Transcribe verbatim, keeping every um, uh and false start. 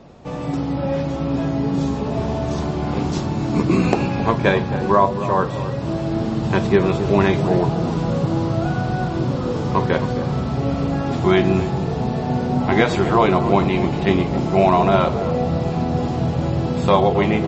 Okay, we're off the charts. That's giving us zero point eight four. Okay. Let's go ahead and, I guess there's really no point in even continuing going on up. So what we need